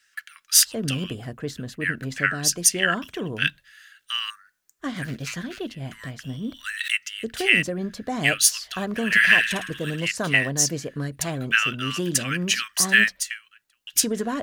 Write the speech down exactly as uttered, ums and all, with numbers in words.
So maybe her Christmas wouldn't be so bad this year after all. I haven't decided yet, Desmond. The twins are in Tibet. I'm going to catch up with them in the summer when I visit my parents in New Zealand, and she was about